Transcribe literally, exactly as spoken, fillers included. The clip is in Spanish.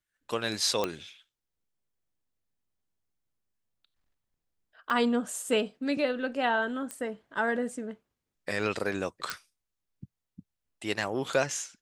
Con el sol. Ay, no sé. Me quedé bloqueada, no sé. A ver, decime. El reloj. ¿Tiene agujas?